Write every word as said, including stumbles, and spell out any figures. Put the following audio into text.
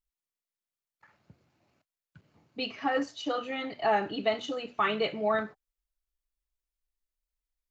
because children um, eventually find it more